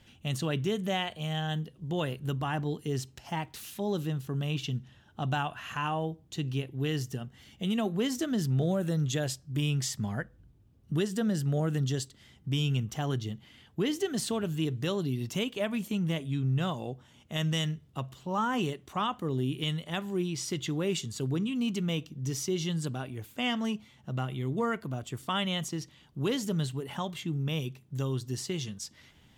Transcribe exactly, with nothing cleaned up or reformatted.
And so I did that, and boy, the Bible is packed full of information about how to get wisdom. And you know, wisdom is more than just being smart. Wisdom is more than just being intelligent. Wisdom is sort of the ability to take everything that you know and then apply it properly in every situation. So when you need to make decisions about your family, about your work, about your finances, wisdom is what helps you make those decisions.